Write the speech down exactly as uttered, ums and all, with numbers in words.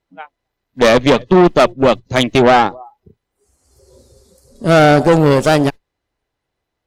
để việc tu tập được thành tựu ạ. À, cái người ta nhắn